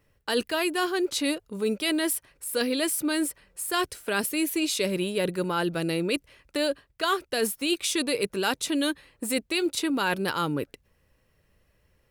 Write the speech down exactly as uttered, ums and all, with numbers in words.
القاعدہ ہن چھِ وٕنکٮ۪نس ساحلس منٛز ستھ فرانسیسی شہری یرغمال بنٲومٕتۍ تہٕ کانٛہہ تصدیٖق شُدٕ اطلاع چھنہٕ زِ تِم چھِ مارنہٕ آمٕتۍ۔